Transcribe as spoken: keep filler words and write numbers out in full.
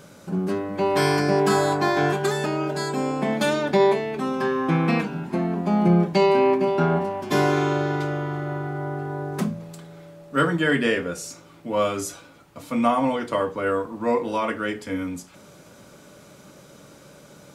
Reverend Gary Davis was a phenomenal guitar player, wrote a lot of great tunes.